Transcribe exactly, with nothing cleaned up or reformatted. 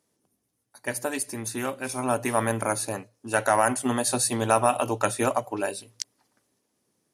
Aquesta distinció és relativament recent, ja que abans només s'assimilava educació a col·legi.